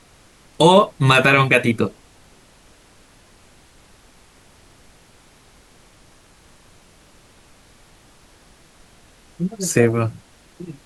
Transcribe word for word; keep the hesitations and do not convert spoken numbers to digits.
o matar a un gatito. Sí, pues.